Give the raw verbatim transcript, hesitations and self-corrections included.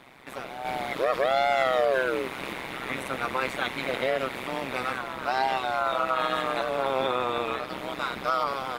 Isso nggak mais aqui, guerreiro, tunga,